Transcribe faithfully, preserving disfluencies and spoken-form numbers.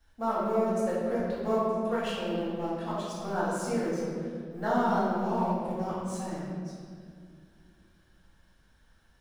My words that crept above the threshold of my conscious mind, a series of nine long forgotten sounds.